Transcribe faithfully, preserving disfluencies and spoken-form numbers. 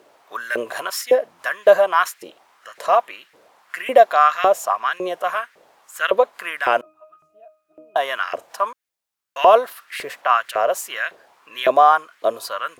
उल्लङ्घनस्य दण्डः नास्ति, तथापि क्रीडकाः सामान्यतः सर्वक्रीडानुभवस्य उन्नयनार्थं गोल्फ् शिष्टाचारस्य नियमान् अनुसरन्ति।